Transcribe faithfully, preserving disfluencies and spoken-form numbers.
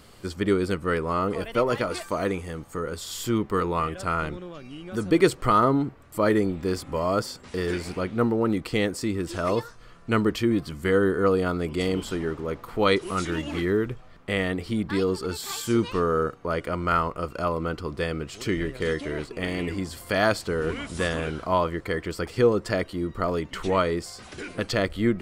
This video isn't very long. It felt like I was fighting him for a super long time. The biggest problem fighting this boss is, like, number one, you can't see his health. Number two, it's very early on in the game, so you're like quite under geared, and he deals a super like amount of elemental damage to your characters, and he's faster than all of your characters. Like, he'll attack you probably twice, attack you